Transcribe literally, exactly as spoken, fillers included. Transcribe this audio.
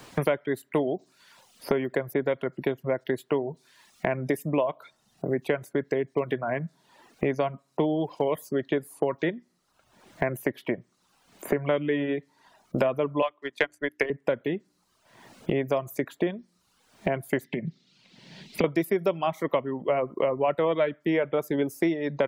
factor is two. So you can see that replication factor is two, and this block, which ends with eight twenty-nine, is on two hosts, which is fourteen and sixteen. Similarly, the other block, which ends with eight thirty, is on sixteen and fifteen. So this is the master copy. Uh, uh, whatever I P address you will see, that